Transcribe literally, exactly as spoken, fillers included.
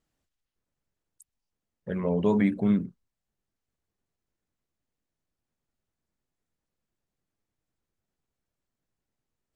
الموضوع بيكون.